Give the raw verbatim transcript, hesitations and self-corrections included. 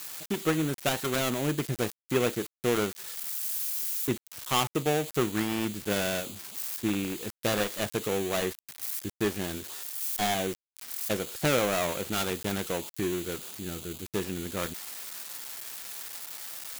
I keep bringing this back around only because I feel like it's sort of, it's possible to read the the aesthetic, ethical life decision as as a parallel, if not identical, to the you know the decision in the garden.